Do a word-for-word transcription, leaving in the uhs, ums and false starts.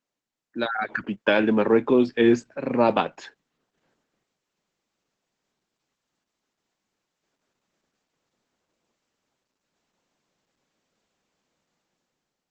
La capital de Marruecos es Rabat.